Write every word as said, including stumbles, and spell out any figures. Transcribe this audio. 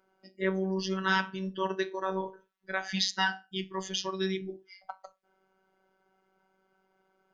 evolucionar a pintor, decorador, grafista i professor de dibuix.